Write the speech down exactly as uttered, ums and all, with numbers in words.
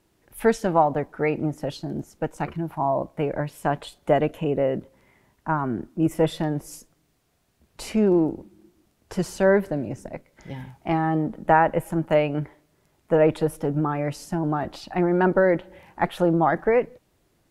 first of all, they're great musicians, but second of all, they are such dedicated um, musicians to to serve the music. Yeah. And that is something that I just admire so much. I remembered actually Margaret